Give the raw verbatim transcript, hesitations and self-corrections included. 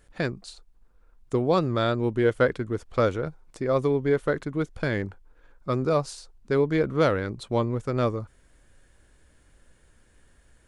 Hence, the one man will be affected with pleasure, the other will be affected with pain, and thus they will be at variance one with another.